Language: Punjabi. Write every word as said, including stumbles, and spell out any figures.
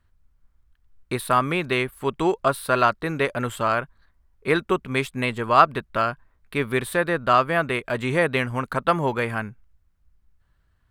ਇਸਾਮੀ ਦੇ ਫੁਤੂਹ ਅਸ ਸਲਾਤਿਨ ਦੇ ਅਨੁਸਾਰ, ਇਲਤੁਤਮਿਸ਼ ਨੇ ਜਵਾਬ ਦਿੱਤਾ ਕਿ ਵਿਰਸੇ ਦੇ ਦਾਅਵਿਆਂ ਦੇ ਅਜਿਹੇ ਦਿਨ ਹੁਣ ਖ਼ਤਮ ਹੋ ਗਏ ਹਨ।